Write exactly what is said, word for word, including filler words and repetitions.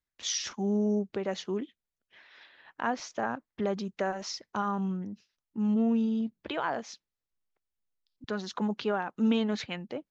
súper azul hasta playitas am, muy privadas. Entonces como que va menos gente